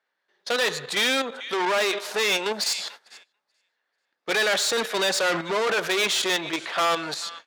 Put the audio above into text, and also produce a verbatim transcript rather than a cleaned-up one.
Sometimes do the right things, but in our sinfulness, our motivation becomes